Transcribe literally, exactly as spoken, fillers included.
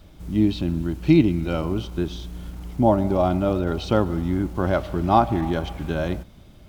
use in repeating those this morning, though I know there are several of you who perhaps were not here yesterday.